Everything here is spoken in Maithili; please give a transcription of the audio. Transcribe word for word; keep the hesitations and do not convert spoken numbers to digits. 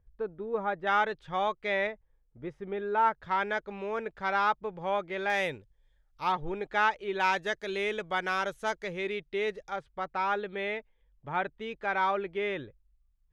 दू हजार छओकेँ बिस्मिल्लाह खानक मोन खराप भऽ गेलनि आ हुनका इलाजक लेल बनारसक हेरिटेज अस्पतालमे भर्ती कराओल गेल।